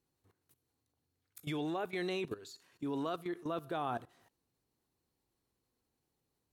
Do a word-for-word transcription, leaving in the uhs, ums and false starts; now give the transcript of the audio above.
You will love your neighbors. You will love your love God.